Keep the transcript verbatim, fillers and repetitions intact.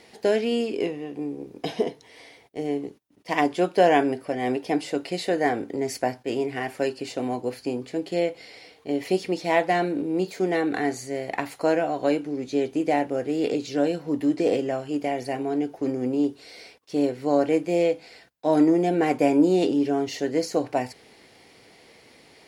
داری تعجب دارم میکنم، یکم شوکه شدم نسبت به این حرفایی که شما گفتین، چون که فکر میکردم میتونم از افکار آقای بروجردی درباره اجرای حدود الهی در زمان کنونی که وارد قانون مدنی ایران شده صحبت.